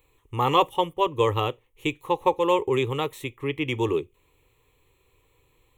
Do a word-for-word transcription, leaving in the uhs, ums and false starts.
মানৱ সম্পদ গঢ়াত শিক্ষকসকলৰ অৰিহণাক স্বীকৃতি দিবলৈ।